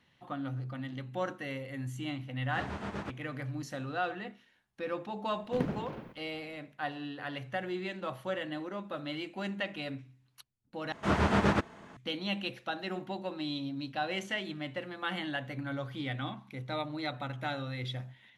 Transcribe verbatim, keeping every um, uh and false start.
con, los, con el deporte en sí en general, que creo que es muy saludable, pero poco a poco, eh, al, al estar viviendo afuera en Europa, me di cuenta que por ahí tenía que expandir un poco mi, mi cabeza y meterme más en la tecnología, ¿no? Que estaba muy apartado de ella.